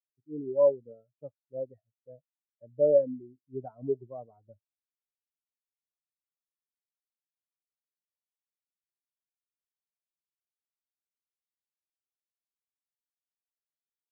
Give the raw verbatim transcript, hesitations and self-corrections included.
تكون واو ده شخص ناجح وبتاع، يبدأوا يعني يدعموك بقى بعدها.